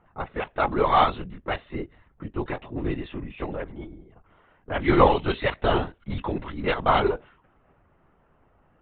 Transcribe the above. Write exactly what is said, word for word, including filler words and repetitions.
à faire table rase du passé plutôt qu'à trouver des solutions d'avenir. La violence de certains, y compris verbale,